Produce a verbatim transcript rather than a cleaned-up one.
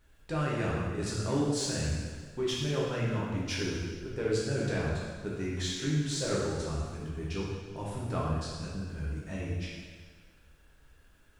Die young is an old saying, which may or may not be true, but there is no doubt that the extreme cerebral type of individual often dies at an early age.